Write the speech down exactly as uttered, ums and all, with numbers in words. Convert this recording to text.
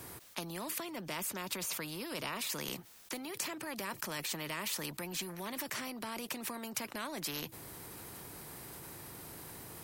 And you'll find the best mattress for you at Ashley. The new Tempur-Adapt collection at Ashley brings you one-of-a-kind body-conforming technology